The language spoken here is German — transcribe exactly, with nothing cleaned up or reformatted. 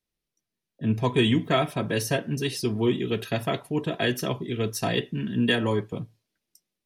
In Pokljuka verbesserten sich sowohl ihre Trefferquote als auch ihre Zeiten in der Loipe.